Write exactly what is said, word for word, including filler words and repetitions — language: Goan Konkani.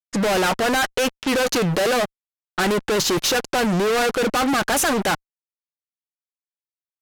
बोलापणा एक किडो चिड्डलो आनी प्रशिक्षक तो निवळ करपाक म्हाका सांगता.